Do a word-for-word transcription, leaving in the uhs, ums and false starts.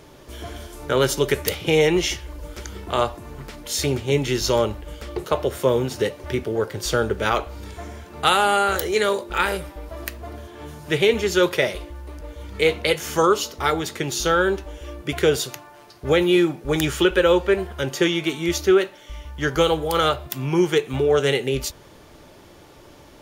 Now let's look at the hinge. Uh, seen hinges on a couple phones that people were concerned about. Uh, you know, I the hinge is okay. It, at first, I was concerned because when you when you flip it open, until you get used to it, you're gonna want to move it more than it needs.